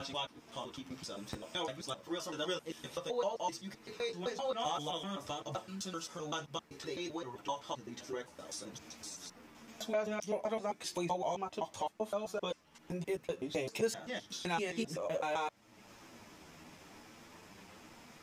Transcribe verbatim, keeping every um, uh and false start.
watching how to keep himself to like, no, like, it's like, real something that really, if the all, all, you can, it's all, all, all, all, thought about sinners, her life, but today, wait, all, how to be direct thousands. That's why I don't like to explain all my talk, talk, but, and it, it's, yeah, and I can't, I,